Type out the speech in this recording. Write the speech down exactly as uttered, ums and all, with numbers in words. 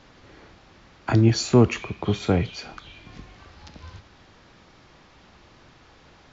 а не сочку кусается.